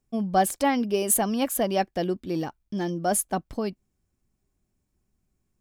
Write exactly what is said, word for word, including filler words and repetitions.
ನಾನು ಬಸ್ ಸ್ಟಾಂಡ್‌ಗೆ ಸಮಯಕ್ ಸರ್ಯಾಗ್ ತಲುಪ್ಲಿಲ್ಲ. ನನ್ ಬಸ್ ತಪ್ಹೋಯ್ತು.